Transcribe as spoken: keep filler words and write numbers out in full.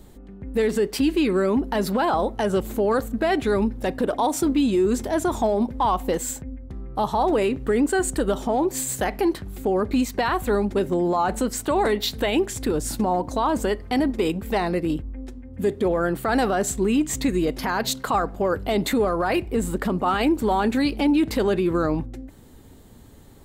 There's a T V room as well as a fourth bedroom that could also be used as a home office. A hallway brings us to the home's second four-piece bathroom with lots of storage thanks to a small closet and a big vanity. The door in front of us leads to the attached carport, and to our right is the combined laundry and utility room.